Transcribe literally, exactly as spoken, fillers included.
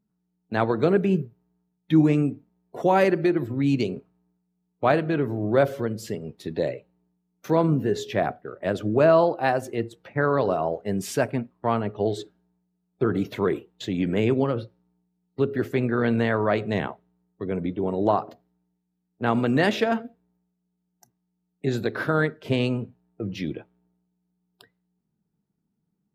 Now, we're going to be doing quite a bit of reading, quite a bit of referencing today from this chapter, as well as its parallel in Second Chronicles thirty-three. So you may want to flip your finger in there right now. We're going to be doing a lot. Now, Manasseh is the current king of Judah.